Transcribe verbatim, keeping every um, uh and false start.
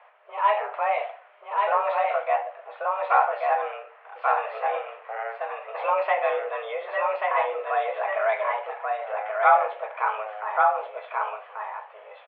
Yeah, I can play it. Yeah, as I long as I forget, as long as I forget seven, seven, seven, as long as I don't, don't use it, as long as I don't play it like a regular, I can play it like a regular. Problems would come with, problems would come with I have to use.